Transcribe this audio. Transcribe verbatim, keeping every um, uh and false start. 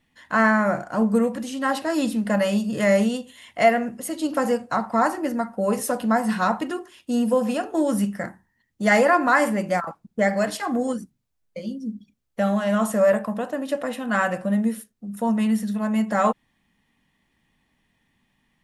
a, a- o grupo de ginástica rítmica, né? E, e aí era, você tinha que fazer a, quase a mesma coisa, só que mais rápido e envolvia música. E aí era mais legal, porque agora tinha música, entende? Então, é, nossa, eu era completamente apaixonada. Quando eu me formei no ensino fundamental,